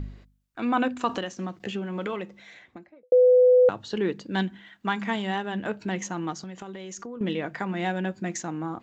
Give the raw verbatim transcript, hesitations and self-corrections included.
man uppfattar det som att personen mår dåligt. Man kan ju, absolut, men man kan ju även uppmärksamma, som ifall det är i skolmiljö, kan man ju även uppmärksamma